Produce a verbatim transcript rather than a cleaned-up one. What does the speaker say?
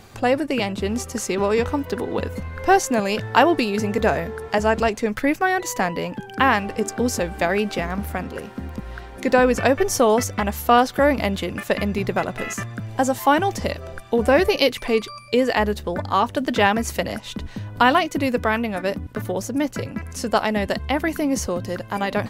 Play with the engines to see what you're comfortable with. Personally, I will be using Godot, as I'd like to improve my understanding, and it's also very jam friendly. Godot is open source and a fast-growing engine for indie developers. As a final tip, although the itch page is editable after the jam is finished, I like to do the branding of it before submitting, so that I know that everything is sorted and I don't